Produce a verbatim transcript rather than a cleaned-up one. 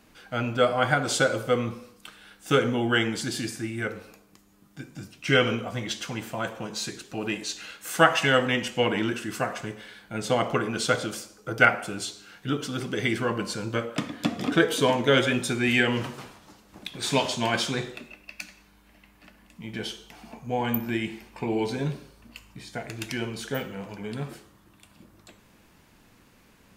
And uh, I had a set of um, thirty mil rings. This is the, um, the, the German, I think it's twenty-five point six body. It's fractionally over an inch body, literally fractionally. And so I put it in a set of adapters. It looks a little bit Heath Robinson, but it clips on, goes into the, um, the slots nicely. You just wind the claws in. This is back in the German scope mount, oddly enough.